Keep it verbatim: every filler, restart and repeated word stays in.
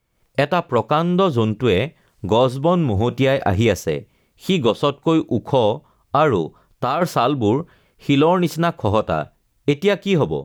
এটা প্ৰকাণ্ড জন্তুৱে গছ-বন মহতিয়াই আহি আছে। সি গছতকৈ ওখ আৰু তাৰ ছালবোৰ শিলৰ নিচিনা খহটা। এতিয়া কি হ'ব?